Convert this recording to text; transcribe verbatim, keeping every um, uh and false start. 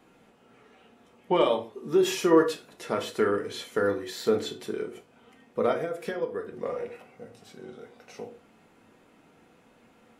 Well, this short tester is fairly sensitive, but I have calibrated mine. I have to see, is that control?